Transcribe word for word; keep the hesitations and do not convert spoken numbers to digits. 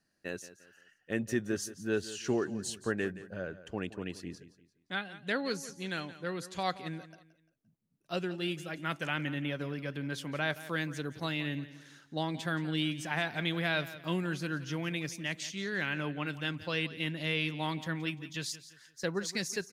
into this this shortened, sprinted uh, twenty twenty season. Uh, there was, you know, there was talk in other leagues, like not that I'm in any other league other than this one, but I have friends that are playing in long-term leagues. I, ha- I mean, we have owners that are joining us next year, and I know one of them played in a long-term league that just said, we're just going to sit